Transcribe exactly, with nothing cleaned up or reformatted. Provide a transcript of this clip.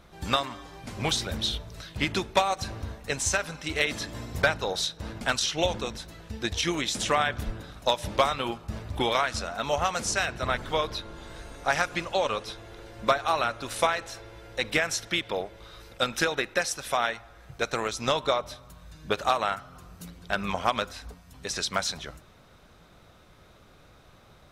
non-Muslims. He took part in seventy-eight battles and slaughtered the Jewish tribe of Banu Qurayza. And Muhammad said, and I quote, "I have been ordered by Allah to fight against people until they testify that there is no God but Allah and Muhammad is his messenger."